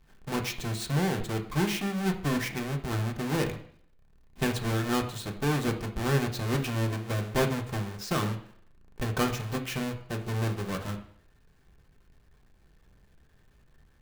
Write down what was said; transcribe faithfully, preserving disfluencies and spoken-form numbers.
much too small to appreciably push the planet away. Hence we are not to suppose that the planets originated by budding from the sun, in contradiction of the Nibbelata.